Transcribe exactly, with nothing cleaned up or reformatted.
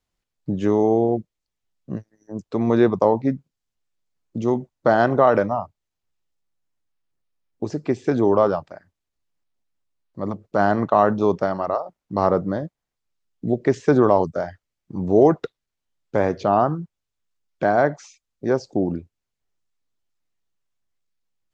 जो हम्म, तुम मुझे बताओ कि जो पैन कार्ड है ना, उसे किससे जोड़ा जाता है? मतलब पैन कार्ड जो होता है हमारा भारत में, वो किससे जुड़ा होता है? वोट, पहचान, टैक्स या स्कूल?